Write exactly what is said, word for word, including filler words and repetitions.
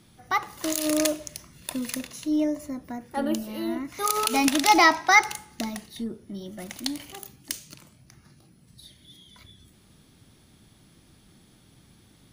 sepatu tuh kecil sepatunya. Itu... dan juga dapat baju nih, bajunya satu.